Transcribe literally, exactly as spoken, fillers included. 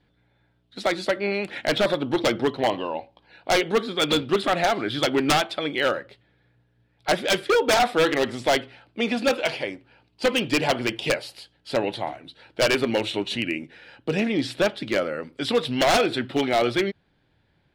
Just like, just like, mm. and talks to Brooke like, Brooke, come on, girl. Like, Brooke's, like, Brooke's not having it. She's like, we're not telling Eric. I, I feel bad for Eric and Eric. It's like, I mean, because nothing, okay, something did happen because they kissed several times. That is emotional cheating. But they haven't even slept together. There's so much mileage they're pulling out of this.